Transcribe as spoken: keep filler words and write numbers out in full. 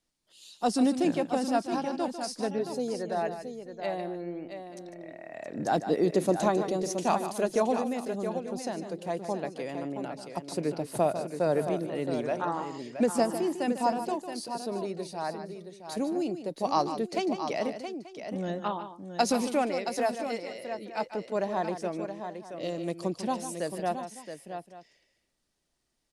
Alltså nu tänker jag på en sån här paradox där du säger det där eh, att, utifrån tankens kraft. För att jag håller med till hundra procent och Kai Pollak är en av mina absoluta för, förebilder i livet. Men sen finns det en paradox som lyder så här: tro inte på allt du tänker. Alltså förstår ni? För att, apropå det här liksom, med kontraster. För att